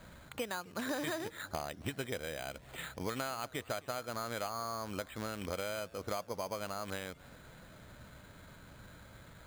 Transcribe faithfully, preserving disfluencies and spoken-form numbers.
के नाम। हाँ ये तो कह रहे हैं यार, वरना आपके चाचा का नाम है राम, लक्ष्मण, भरत, और फिर आपका पापा का नाम है